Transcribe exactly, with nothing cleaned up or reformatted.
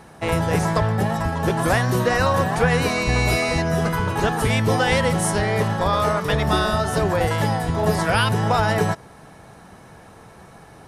They stopped the Glendale train. The people they did say were many miles away. It was wrapped by